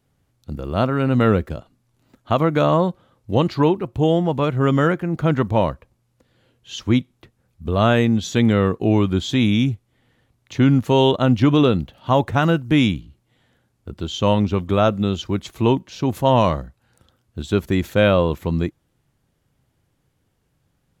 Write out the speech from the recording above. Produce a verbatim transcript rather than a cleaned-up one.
and the latter in America. Havergal once wrote a poem about her American counterpart. Sweet, blind singer o'er the sea, tuneful and jubilant, how can it be that the songs of gladness which float so far, as if they fell from the